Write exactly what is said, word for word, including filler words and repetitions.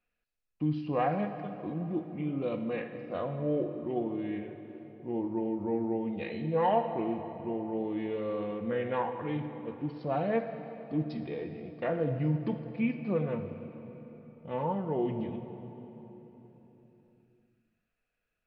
Tôi xóa hết các ứng dụng như là mạng xã hội rồi rồi rồi rồi rồi nhảy nhót rồi rồi rồi ờ, này nọ đi là tôi xóa hết. Tôi chỉ để những cái là YouTube Kids thôi nè. Đó rồi những